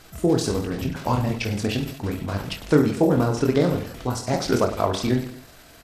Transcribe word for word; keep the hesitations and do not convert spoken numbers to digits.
Four-cylinder engine, automatic transmission, great mileage, thirty-four miles to the gallon, plus extras like power steering.